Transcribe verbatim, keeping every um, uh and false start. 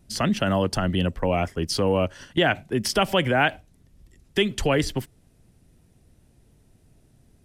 sunshine all the time being a pro athlete. So, uh, yeah, it's stuff like that. Think twice before